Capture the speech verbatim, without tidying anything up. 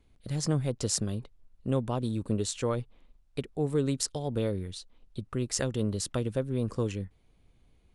It has no head to smite, no body you can destroy. It overleaps all barriers. It breaks out in despite of every enclosure.